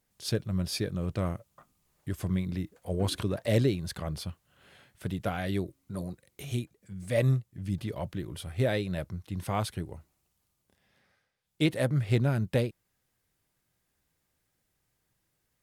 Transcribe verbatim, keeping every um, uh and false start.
selv når man ser noget, der jo formentlig overskrider alle ens grænser. Fordi der er jo nogle helt vanvittige oplevelser. Her er en af dem. Din far skriver. Et af dem hænder en dag,